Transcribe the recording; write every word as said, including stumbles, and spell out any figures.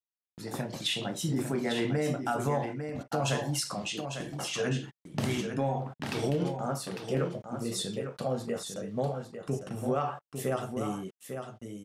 Je vous ai fait un petit schéma ici. Des fois, il y avait même avant, tant jadis, quand j'étais jeune, des bancs ronds hein, sur lesquels on pouvait se mettre transversalement pour pouvoir faire des, faire des